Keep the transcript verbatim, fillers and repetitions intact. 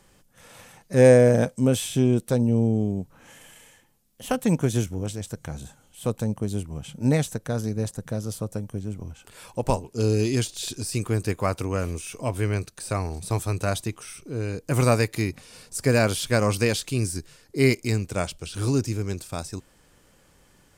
Uh, mas uh, tenho... Só tenho coisas boas desta casa. Só tenho coisas boas. Nesta casa e desta casa só tenho coisas boas. Ó oh Paulo, estes cinquenta e quatro anos, obviamente que são, são fantásticos. A verdade é que, se calhar, chegar aos dez, quinze é, entre aspas, relativamente fácil.